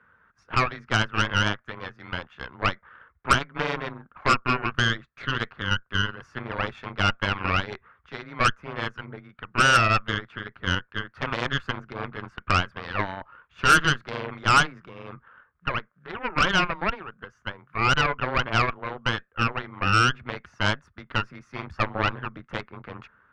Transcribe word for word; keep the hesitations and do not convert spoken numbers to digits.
how these guys were interacting, as you mentioned. Like, Bregman and Harper were very true to character. The simulation got them right. J D Martinez and Miggy Cabrera, very true to character. Tim Anderson's game didn't surprise me at all. Scherzer's game, Yadi's game, like, they were right on the money with this thing. Votto going out a little bit early merge makes sense because he seems someone who'll be taking control.